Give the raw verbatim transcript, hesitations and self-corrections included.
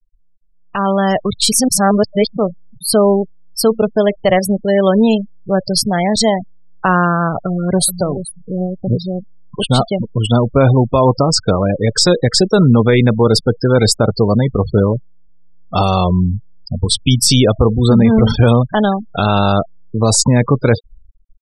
ale určitě jsem sám ve Twitchu. Jsou, jsou profily, které vznikly loni, letos na jaře a uh, rostou. Uh, takže možná, možná úplně hloupá otázka, ale jak se, jak se ten novej nebo respektive restartovaný profil, um, nebo spící a probuzený hmm. profil, ano. A vlastně jako tref,